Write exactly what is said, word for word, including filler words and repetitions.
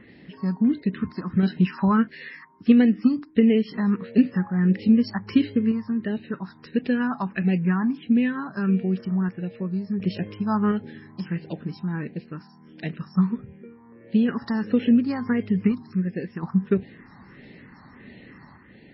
Sehr gut, die tut sie auch nach wie vor. Wie man sieht, bin ich ähm, auf Instagram ziemlich aktiv gewesen, dafür auf Twitter auf einmal gar nicht mehr, ähm, wo ich die Monate davor wesentlich aktiver war. Ich weiß auch nicht mal, ist das einfach so. Wie ihr auf der Social Media Seite seht, beziehungsweise ist ja auch ein Flug